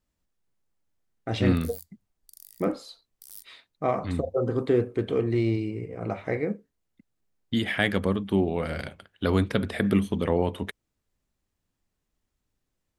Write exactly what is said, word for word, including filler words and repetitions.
عشان كده. امم. بس. اه امم. اتفضل، انت كنت بتقول لي على حاجة. في حاجة برضو، آه، لو انت بتحب الخضروات